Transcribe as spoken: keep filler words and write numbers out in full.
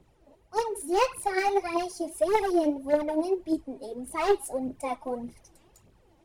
Und sehr zahlreiche Ferienwohnungen bieten ebenfalls Unterkunft.